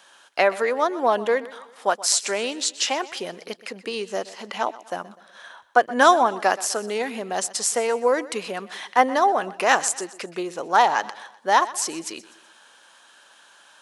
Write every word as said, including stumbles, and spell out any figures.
Everyone wondered what strange champion it could be that had helped them, but no one got so near him as to say a word to him, and no one guessed it could be the lad. That's easy.